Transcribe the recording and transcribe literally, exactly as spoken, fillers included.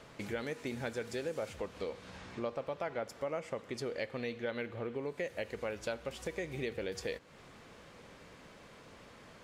এই গ্রামে তিন হাজার জেলে বাস করত। লতাপাতা গাছপালা সবকিছু এখন এই গ্রামের ঘরগুলোকে একেবারে চারপাশ থেকে ঘিরে ফেলেছে।